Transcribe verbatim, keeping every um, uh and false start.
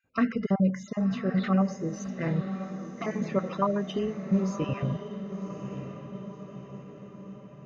Academic Center houses an anthropology museum.